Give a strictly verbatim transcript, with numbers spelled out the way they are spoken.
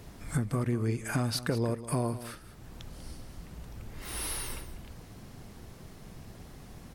Our body we ask a lot of.